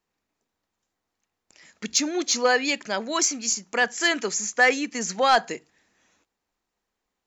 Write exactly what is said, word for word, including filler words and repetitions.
почему человек на восемьдесят процентов состоит из ваты